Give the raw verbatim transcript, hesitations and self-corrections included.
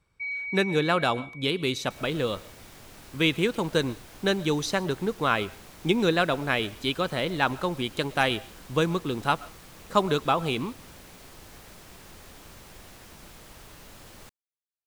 nên người lao động dễ bị sập bẫy lừa. Vì thiếu thông tin nên dù sang được nước ngoài, những người lao động này chỉ có thể làm công việc chân tay với mức lương thấp, không được bảo hiểm